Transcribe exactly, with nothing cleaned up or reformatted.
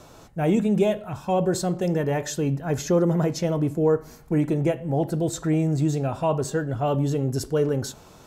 Now you can get a hub or something that actually, I've showed them on my channel before, where you can get multiple screens using a hub, a certain hub, using display links.